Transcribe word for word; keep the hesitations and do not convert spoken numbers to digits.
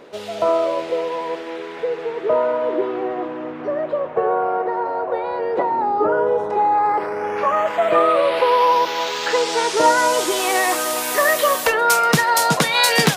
Right here, looking through the window.